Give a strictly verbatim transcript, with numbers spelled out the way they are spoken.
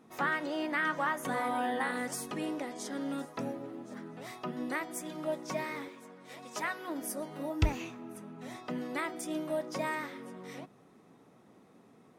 Fani na guazola spinga chono tu natingo jai chanu nsukume natingo jai